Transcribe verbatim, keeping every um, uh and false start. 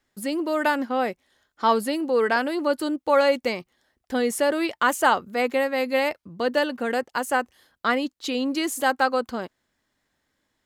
Housing बोर्डान हय, housing बोर्डानूय वचून पळय तें, थंयसरूय आसा वेगळे वेगळे बदल घडत आसात आनी चेंजीस जाता गो थंय.